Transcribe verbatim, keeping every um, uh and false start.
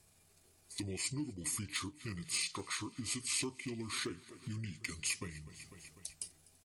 The most notable feature in its structure is its circular shape, unique in Spain.